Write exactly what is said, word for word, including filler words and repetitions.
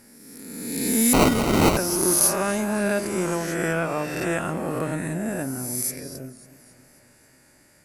zweihundert Kilometer auf der